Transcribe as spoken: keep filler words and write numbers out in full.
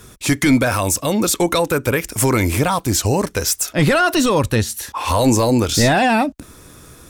Je kunt bij Hans Anders ook altijd terecht voor een gratis hoortest. Een gratis hoortest? Hans Anders. Ja, ja.